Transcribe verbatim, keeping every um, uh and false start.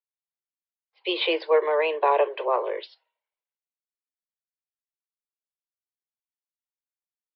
Species were marine bottom dwellers.